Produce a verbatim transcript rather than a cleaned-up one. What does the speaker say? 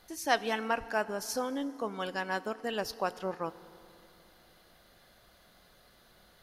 Entonces habían marcado a Sonnen como el ganador de las cuatro rondas.